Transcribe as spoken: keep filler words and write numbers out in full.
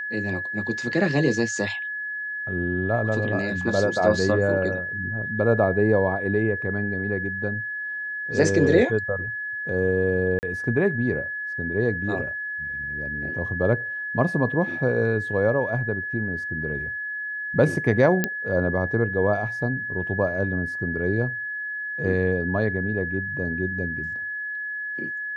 ايه ده، انا أنا كنت فاكرها غاليه زي الساحل. لا كنت لا لا فاكر ان لا، هي في نفس البلد مستوى الصرف عادية. وكده. بلد عادية وعائلية كمان، جميلة جدا. زي آه، اسكندريه. تقدر. آه، اسكندرية كبيرة، اسكندرية كبيرة. اه. آه، يعني انت مم. واخد بالك. مرسى مطروح آه، صغيرة واهدى بكتير من اسكندرية. بس مم. كجو انا بعتبر جواها احسن، رطوبة اقل من اسكندرية. مم. آه، المية جميلة جدا جدا جدا. مم.